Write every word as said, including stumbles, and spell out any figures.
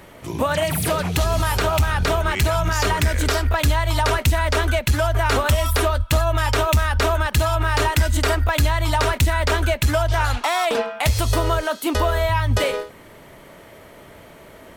Por eso toma, toma, toma, toma. La noche está empañar y la guacha de tanque explota. Por eso toma, toma, toma, toma. La noche está empañar y la guacha de tanque explota. Ey, esto es como los tiempos de antes.